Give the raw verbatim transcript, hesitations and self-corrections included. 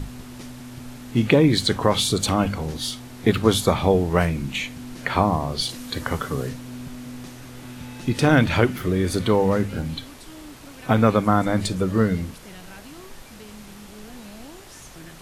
He gazed across the titles. It was the whole range, cars to cookery. He turned hopefully as the door opened. Another man entered the room.